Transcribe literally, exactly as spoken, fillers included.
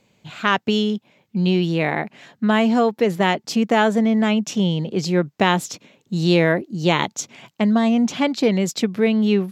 Happy New Year. My hope is that two thousand nineteen is your best year yet. And my intention is to bring you